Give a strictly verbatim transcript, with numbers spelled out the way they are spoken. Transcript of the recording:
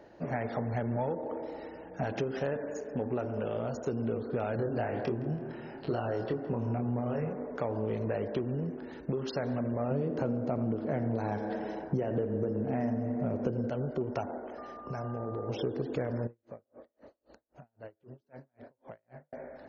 hai không hai mốt. À, trước hết một lần nữa xin được gửi đến đại chúng lời chúc mừng năm mới, cầu nguyện đại chúng bước sang năm mới thân tâm được an lạc, gia đình bình an, à, tinh tấn tu tập. Nam mô Bổn Sư Thích Ca Mâu Ni Phật. À, đại chúng sáng nay khỏe.